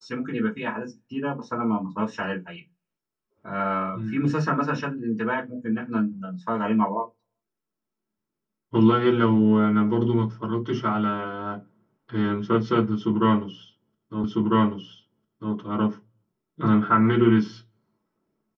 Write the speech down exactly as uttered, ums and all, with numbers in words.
بس ممكن يبقى فيه احداث كتيره بس انا ما ما اتفرجتش عليه الحقيقه. آه في مم. مسلسل مثلا شد انتباهك ممكن ان احنا نتفرج عليه مع بعض؟ والله لو انا برضو ما اتفرجتش على آه، مسلسل سوبرانوس، او سوبرانوس لو تعرفه، انا محمله لسه.